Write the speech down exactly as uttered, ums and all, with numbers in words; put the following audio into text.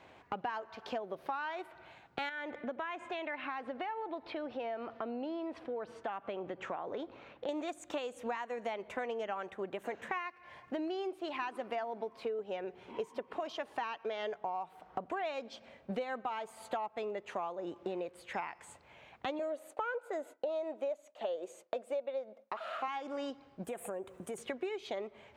about to kill the five, and the bystander has available to him a means for stopping the trolley. In this case, rather than turning it onto a different track, the means he has available to him is to push a fat man off a bridge, thereby stopping the trolley in its tracks. And your responses in this case exhibited a highly different distribution